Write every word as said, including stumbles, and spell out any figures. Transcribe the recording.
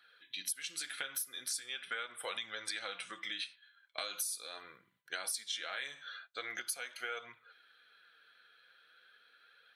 die Zwischensequenzen inszeniert werden, vor allen Dingen, wenn sie halt wirklich als ähm, ja, C G I dann gezeigt werden.